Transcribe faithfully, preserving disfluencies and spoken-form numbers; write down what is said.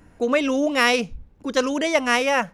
กูไม่รู้ไงกูจะรู้ได้ยังไงอะ